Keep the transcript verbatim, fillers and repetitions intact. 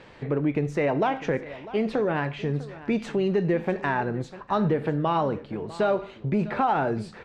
but we can say electric interactions between the different atoms on different molecules. So because